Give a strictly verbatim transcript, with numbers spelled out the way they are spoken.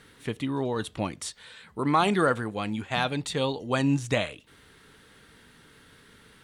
fifty rewards points. Reminder, everyone, you have until Wednesday.